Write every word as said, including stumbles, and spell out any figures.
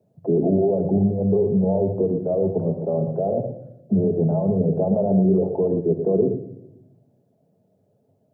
que hubo algún miembro no autorizado por nuestra bancada, ni de Senado, ni de Cámara, ni de los codirectores,